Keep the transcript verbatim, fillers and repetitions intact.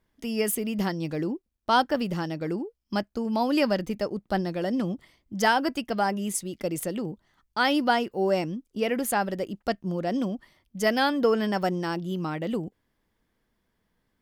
ಭಾರತೀಯ ಸಿರಿಧಾನ್ಯಗಳು, ಪಾಕವಿಧಾನಗಳು ಮತ್ತು ಮೌಲ್ಯವರ್ಧಿತ ಉತ್ಪನ್ನಗಳನ್ನು ಜಾಗತಿಕವಾಗಿ ಸ್ವೀಕರಿಸಲು ಐವೈಒಎಂ ಎರಡು ಸಾವಿರದ ಇಪ್ಪತ್ತ್ಮೂರು ಅನ್ನು ಜನಾಂದೋಲನವನ್ನಾಗಿ ಮಾಡಲು